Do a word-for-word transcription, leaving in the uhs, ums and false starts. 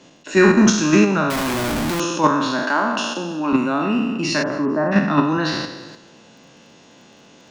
Féu construir una góndola, dos forns de calç, un molí d'oli i s'explotaren algunes instal·lacions.